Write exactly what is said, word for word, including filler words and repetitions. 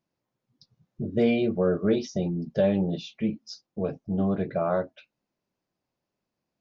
They were racing down the street with no regard.